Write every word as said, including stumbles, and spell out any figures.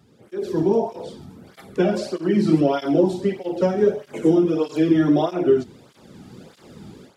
It's for vocals. That's the reason why most people tell you, go into those in-ear monitors.